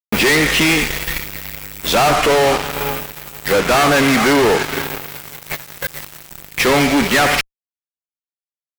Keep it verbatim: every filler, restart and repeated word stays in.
Dzięki za to, że dane mi było w ciągu dnia